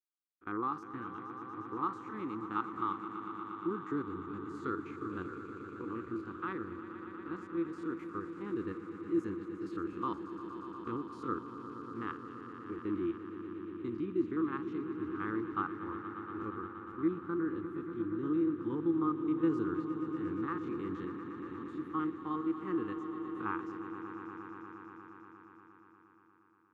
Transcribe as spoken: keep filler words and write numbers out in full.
I lost him of lost training dot com. We're driven by the search for better, but when it comes to hiring, the best way to search for a candidate isn't to search at all. Don't search, match with Indeed. Indeed is your matching and hiring platform with over three hundred fifty million global monthly visitors and a matching engine that helps you find quality candidates fast.